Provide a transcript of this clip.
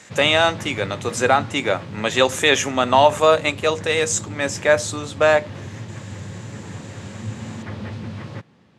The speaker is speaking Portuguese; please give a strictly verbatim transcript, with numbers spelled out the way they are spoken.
Tem a antiga, não estou a dizer a antiga, mas ele fez uma nova em que ele tem esse Como Esquece-os Back.